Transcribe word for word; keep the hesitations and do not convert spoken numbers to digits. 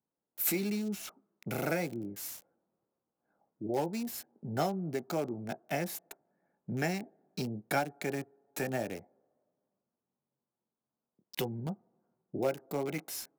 filius regis, vobis non decorum est me in carcere tenere. Tum vercobrix